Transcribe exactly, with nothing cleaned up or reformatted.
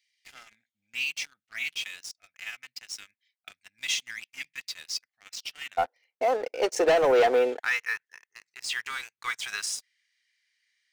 come major branches of Adventism, of the missionary impetus across China. And incidentally, I mean, I, uh, as you're doing going through this